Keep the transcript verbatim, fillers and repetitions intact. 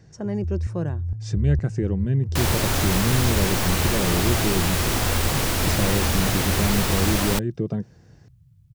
σαν να είναι η πρώτη φορά. Σε μια καθιερωμένη και καταξιωμένη ραδιοφωνική παραγωγή που της αρέσει να συζητάνε τραγούδια, είτε όταν